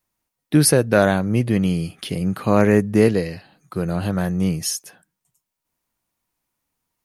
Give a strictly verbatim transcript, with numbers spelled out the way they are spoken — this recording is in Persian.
دوست دارم میدونی که این کار دله گناه من نیست